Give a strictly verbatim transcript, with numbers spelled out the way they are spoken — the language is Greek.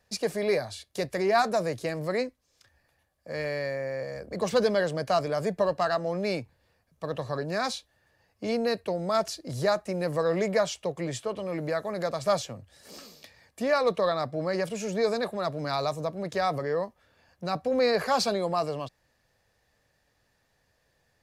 και φιλίας. Και τριάντα Δεκέμβρη, ε, είκοσι πέντε μέρες μετά δηλαδή, προπαραμονή πρωτοχρονιάς, είναι το μάτς για την Ευρωλίγκα στο κλειστό των Ολυμπιακών Εγκαταστάσεων. Τι άλλο τώρα να πούμε, για αυτούς τους δύο δεν έχουμε να πούμε άλλα, θα τα πούμε και αύριο. Να πούμε, χάσαν οι ομάδες μας.